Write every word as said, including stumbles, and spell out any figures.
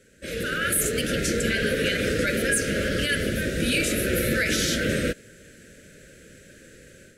Fast in the kitchen table, we're going to have breakfast. We're going to cook beautiful, fresh